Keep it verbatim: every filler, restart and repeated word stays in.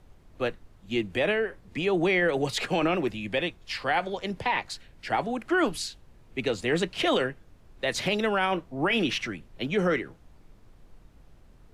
but you'd better be aware of what's going on with you. You better travel in packs, travel with groups, because there's a killer that's hanging around Rainy Street, and you heard it